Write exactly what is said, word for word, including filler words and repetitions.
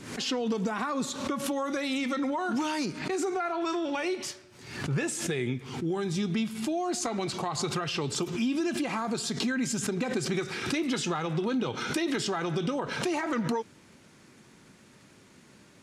threshold of the house before they even work. Right. Isn't that a little late? This thing warns you before someone's crossed the threshold. So even if you have a security system, get this, because they've just rattled the window, they've just rattled the door, they haven't broken